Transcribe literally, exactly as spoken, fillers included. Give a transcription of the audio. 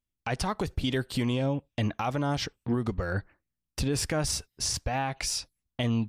I talk with Peter Cuneo and Avinash Rugaber to discuss SPACs and